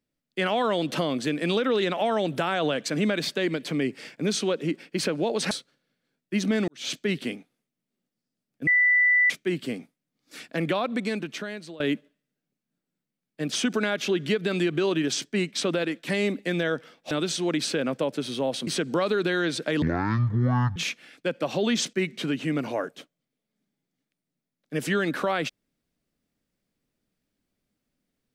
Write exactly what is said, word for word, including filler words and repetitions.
in our own tongues, and, and literally in our own dialects. And he made a statement to me, and this is what he, he said, what was happening? These men were speaking, and they were speaking. And God began to translate and supernaturally give them the ability to speak so that it came in their, now this is what he said, and I thought this was awesome. He said, brother, there is a language that the Holy speak to the human heart. And if you're in Christ,